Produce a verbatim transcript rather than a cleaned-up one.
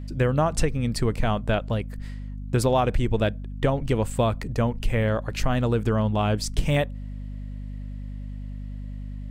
They're not taking into account that, like, there's a lot of people that don't give a fuck, don't care, are trying to live their own lives, can't